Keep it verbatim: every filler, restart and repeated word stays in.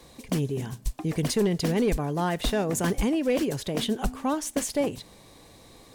Media. You can tune into any of our live shows on any radio station across the state.